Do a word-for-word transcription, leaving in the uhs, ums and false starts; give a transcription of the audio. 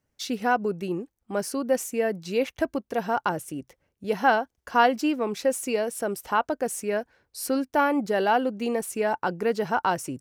शिहाबुद्दीन् मसूदस्य ज्येष्ठपुत्रः आसीत्, यः खाल्जी वंशस्य संस्थापकस्य सुल्तान् जलालुद्दीनस्य अग्रजः आसीत्।